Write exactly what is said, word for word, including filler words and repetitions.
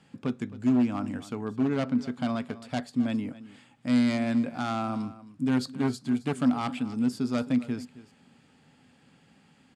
put the G U I on here. So we're booted up into kind of like a text menu, and um, there's there's there's different options, and this is, I think, his